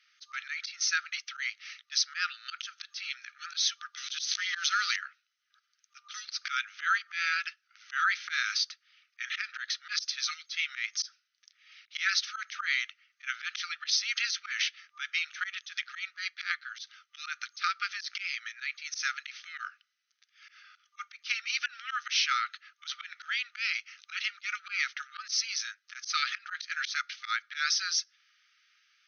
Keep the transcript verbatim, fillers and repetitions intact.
By nineteen seventy-three, dismantled much of the team that won the Super Bowl just three years earlier. The Colts got very bad, very fast, and Hendricks missed his old teammates. He asked for a trade and eventually received his wish by being traded to the Green Bay Packers while at the top of his game in nineteen seventy-four. What became even more of a shock was when Green Bay let him get away after one season that saw Hendricks intercept five passes,